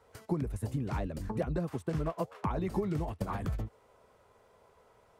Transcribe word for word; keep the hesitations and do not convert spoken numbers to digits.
كل فساتين العالم دي عندها فستان منقط عليه كل نقط العالم.